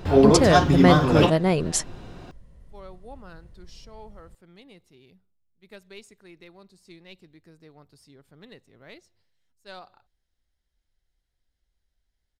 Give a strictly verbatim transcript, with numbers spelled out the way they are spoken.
In turn, the men call their names. For a woman to show her femininity, because basically they want to see you naked because they want to see your femininity, right? So